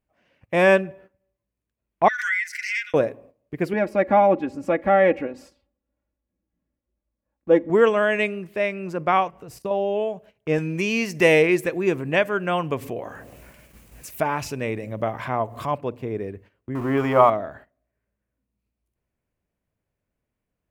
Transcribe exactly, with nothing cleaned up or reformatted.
And our brains can handle it because we have psychologists and psychiatrists. Like, we're learning things about the soul in these days that we have never known before. It's fascinating about how complicated we really are.